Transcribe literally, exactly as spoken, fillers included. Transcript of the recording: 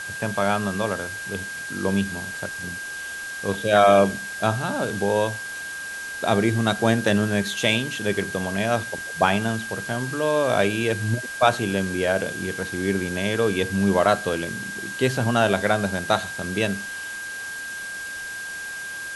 estén pagando en dólares. Es lo mismo, exactamente. O sea, ajá, vos abrís una cuenta en un exchange de criptomonedas como Binance, por ejemplo, ahí es muy fácil enviar y recibir dinero y es muy barato. El en- que esa es una de las grandes ventajas también.